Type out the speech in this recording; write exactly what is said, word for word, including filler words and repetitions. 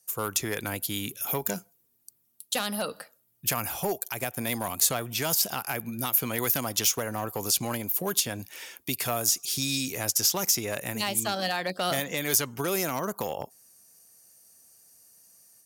referred to at Nike, Hoka? John Hoke. John Hoke. I got the name wrong. So I just, I, I'm not familiar with him. I just read an article this morning in Fortune because he has dyslexia. And yeah, he, I saw that article. And, and it was a brilliant article.